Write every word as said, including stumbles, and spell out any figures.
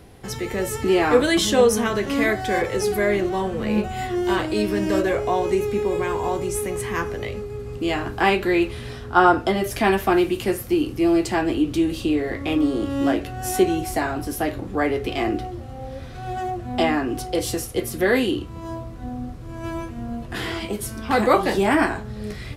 Because yeah. it really shows how the character is very lonely, uh, even though there are all these people around, all these things happening. Yeah, I agree. Um, and it's kind of funny because the, the only time that you do hear any, like, city sounds is, like, right at the end. And it's just, it's very... It's heartbroken. Yeah.